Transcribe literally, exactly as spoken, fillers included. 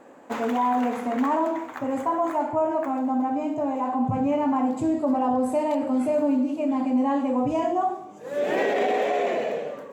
que ya lo externaron, pero estamos de acuerdo con el nombramiento de la compañera Marichuy como la vocera del Consejo Indígena General de Gobierno. ¡Sí!